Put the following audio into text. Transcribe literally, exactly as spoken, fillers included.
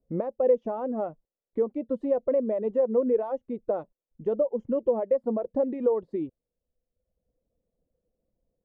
ਮੈਂ ਪਰੇਸ਼ਾਨ ਹਾਂ ਕਿਉਂਕਿ ਤੁਸੀਂ ਆਪਣੇ ਮੈਨੇਜਰ ਨੂੰ ਨਿਰਾਸ਼ ਕੀਤਾ ਜਦੋਂ ਉਸ ਨੂੰ ਤੁਹਾਡੇ ਸਮਰਥਨ ਦੀ ਲੋੜ ਸੀ।